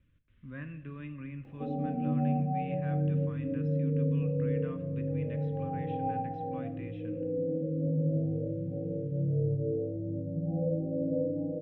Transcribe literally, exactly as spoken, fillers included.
When doing reinforcement learning, we have to find a suitable trade off between exploration and exploitation.